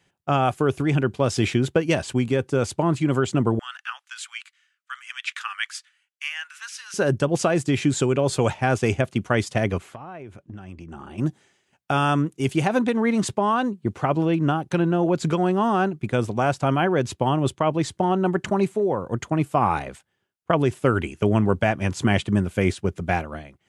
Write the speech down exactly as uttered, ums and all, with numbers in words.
uh, for three hundred plus issues. But yes, we get uh, Spawn's Universe number one out this week from Image Comics. And this is a double-sized issue, so it also has a hefty price tag of five ninety-nine. Um, if you haven't been reading Spawn, you're probably not going to know what's going on, because the last time I read Spawn was probably Spawn number twenty-four or twenty-five, probably thirty, the one where Batman smashed him in the face with the Batarang.